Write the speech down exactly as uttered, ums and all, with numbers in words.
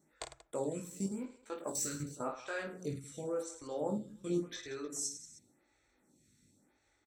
Dauphine wird auf seinem Grabstein im Forest Lawn, Hollywood Hills